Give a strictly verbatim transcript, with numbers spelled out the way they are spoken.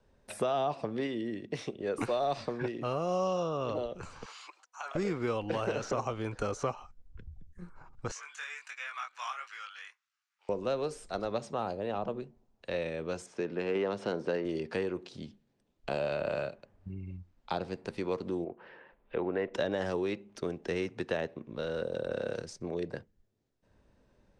صاحبي يا صاحبي. آه آه. حبيبي والله يا صاحبي، انت صح. بس انت ايه، انت جاي معاك بعربي ولا ايه؟ والله بص انا بسمع اغاني عربي، آه بس اللي هي مثلا زي كايروكي. آه مم. عارف انت في برضو اغنية انا هويت وانتهيت بتاعت آه اسمه ايه ده،